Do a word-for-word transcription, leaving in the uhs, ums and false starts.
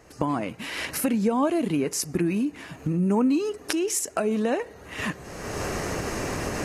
Baie. Vir jare reeds broei nonnie kiesuile